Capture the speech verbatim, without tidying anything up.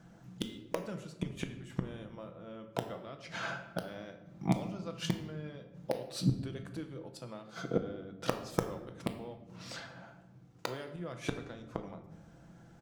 I o tym wszystkim chcielibyśmy pogadać. Może zacznijmy od dyrektywy o cenach transferowych, no bo pojawiła się taka informacja.